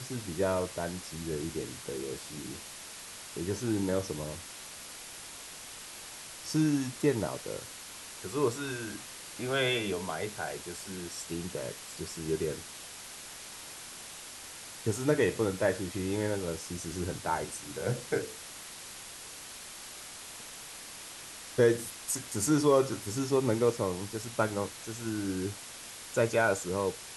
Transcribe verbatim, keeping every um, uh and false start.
是比较单机的一点的游戏，也就是没有什么，是电脑的。可是我是因为有买一台就是 Steam Deck， 就是有点，可是那个也不能带出去，因为那个其实是很大一只的。对，只只是说，只只是说能够从就是办公，就是在家的时候